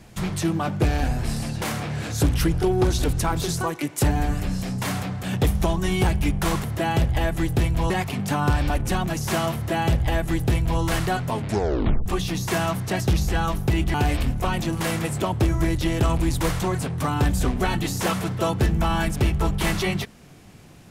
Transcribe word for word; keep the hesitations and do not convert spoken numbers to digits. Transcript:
Me to my best, so treat the worst of times just like a test. If only I could go with that, everything will back in time. I tell myself that everything will end up alright. Push yourself, test yourself, figure I can find your limits. Don't be rigid, always work towards a prime. Surround yourself with open minds, people can change